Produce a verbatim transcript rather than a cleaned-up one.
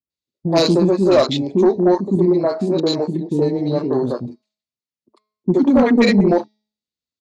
Felsefesi var. Şimdi çoğu korku filminin aksine ben o filmi sevmeyen de olacaktım. Kötü karakteri bir mod